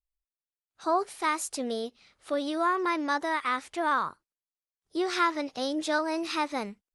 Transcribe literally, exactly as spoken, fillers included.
Hold fast to me, for you are my mother after all. You have an angel in heaven.